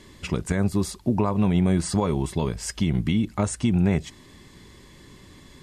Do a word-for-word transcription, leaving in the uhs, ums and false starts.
Šle cenzus uglavnom imaju svoje uslove s kim bi, a s kim neće.